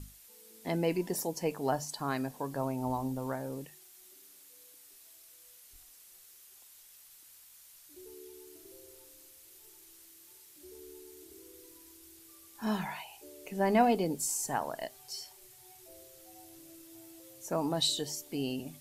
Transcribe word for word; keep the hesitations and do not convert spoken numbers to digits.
And maybe this will take less time if we're going along the road. Alright, because I know I didn't sell it. So it must just be